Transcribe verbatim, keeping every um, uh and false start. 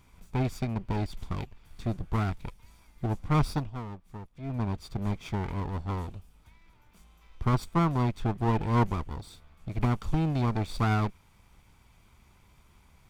facing the base plate to the bracket. You will press and hold for a few minutes to make sure it will hold. Press firmly to avoid air bubbles. You can now clean the other side